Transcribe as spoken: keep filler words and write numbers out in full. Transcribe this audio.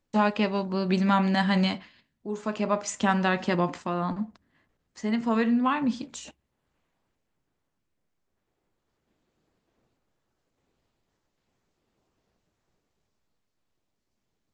Cağ kebabı bilmem ne hani Urfa kebap, İskender kebap falan. Senin favorin var mı hiç?